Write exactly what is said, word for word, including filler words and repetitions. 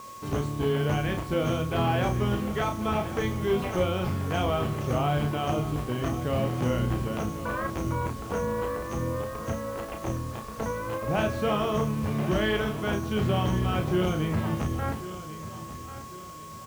Twisted and it turned, I often got my fingers burned. Now I'm trying not to think of turning them. Had some great adventures on my journey.